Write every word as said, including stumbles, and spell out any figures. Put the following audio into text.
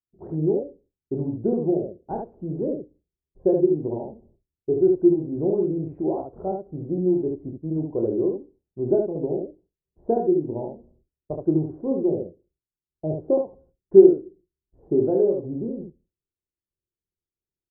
prions et nous devons activer sa délivrance. Et c'est ce que nous disons, l'Ishuatra qui vinu betzipinu kolayom. Nous attendons sa délivrance parce que nous faisons en sorte que ces valeurs divines